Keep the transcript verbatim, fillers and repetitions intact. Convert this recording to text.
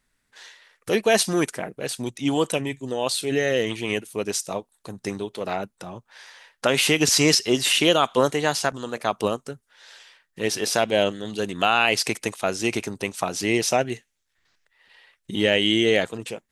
Então ele conhece muito, cara, conhece muito. E o outro amigo nosso, ele é engenheiro florestal, quando tem doutorado e tal. Então ele chega assim, eles eles cheiram a planta e já sabe o nome daquela planta. Eles, eles sabem o nome dos animais, o que que tem que fazer, o que que não tem que fazer, sabe? E aí, é, quando a gente